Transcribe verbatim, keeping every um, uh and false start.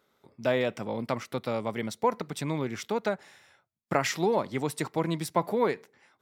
до этого. Он там что-то во время спорта потянул или что-то. Прошло, его с тех пор не беспокоит.